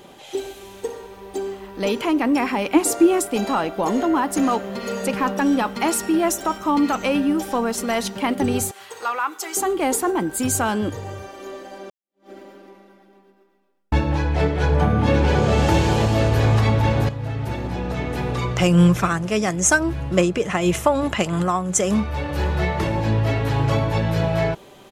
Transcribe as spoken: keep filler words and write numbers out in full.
你聽緊嘅係 S B S 電台廣東話節目，即刻登入 sbs.com.au forward slash Cantonese， 瀏覽最新嘅新聞資訊。平凡嘅人生未必係風平浪靜。